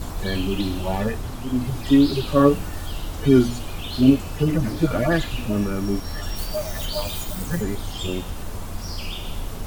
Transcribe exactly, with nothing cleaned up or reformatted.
and really why it didn't succeed with the car. Because when it came down to it, I actually found that it was